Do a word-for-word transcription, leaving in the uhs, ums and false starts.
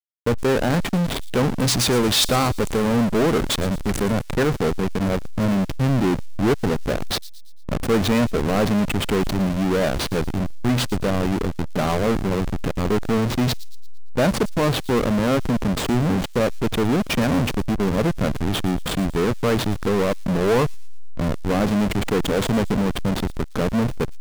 but their actions don't necessarily stop at their own borders, and if they're not careful, they can have unintended ripple effects. Uh, for example, rising interest rates in the U S have increased the value of the dollar relative to other currencies. That's a plus for American consumers, but it's a real challenge for people in other countries who see their prices go up more. Uh, rising interest rates also make it more expensive for governments that